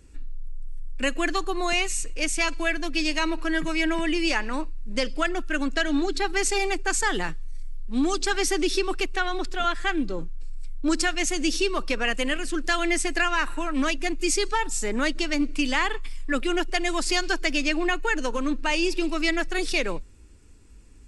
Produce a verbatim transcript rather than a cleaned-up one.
Recuerdo cómo es ese acuerdo que llegamos con el gobierno boliviano, del cual nos preguntaron muchas veces en esta sala. Muchas veces dijimos que estábamos trabajando. Muchas veces dijimos que para tener resultados en ese trabajo no hay que anticiparse, no hay que ventilar lo que uno está negociando hasta que llegue a un acuerdo con un país y un gobierno extranjero.